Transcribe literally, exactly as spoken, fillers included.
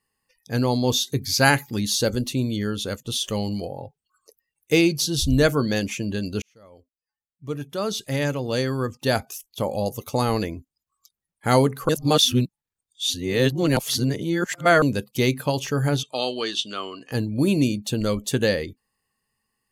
And almost exactly seventeen years after Stonewall, AIDS is never mentioned in the show, but it does add a layer of depth to all the clowning. Howard Krasmussen said that gay culture has always known, and we need to know today.